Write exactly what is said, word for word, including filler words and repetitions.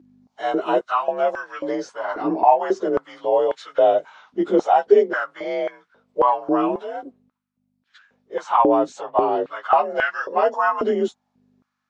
And I, I'll never release that. I'm always going to be loyal to that because I think that being well-rounded is how I've survived. Like, I've never, my grandmother used